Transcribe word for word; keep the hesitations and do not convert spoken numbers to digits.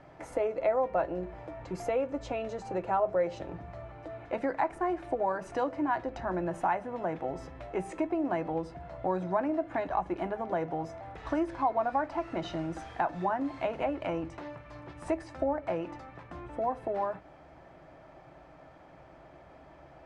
Save Arrow button to save the changes to the calibration. If your X I four still cannot determine the size of the labels, is skipping labels, or is running the print off the end of the labels, please call one of our technicians at one eight eight eight, six four eight, four four